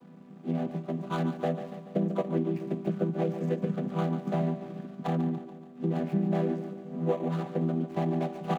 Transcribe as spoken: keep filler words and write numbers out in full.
you know, different times where things got released at different places at different times, so, um, you know, who knows what will happen when we turn the next track